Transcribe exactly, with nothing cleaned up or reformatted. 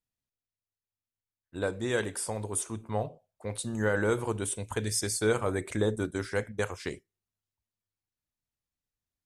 L'abbé Alexandre Slootman continua l'œuvre de son prédécesseur avec l'aide de Jacques Berger.